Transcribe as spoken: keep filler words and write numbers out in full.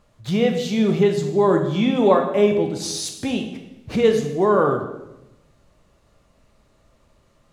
gives you His Word, you are able to speak His Word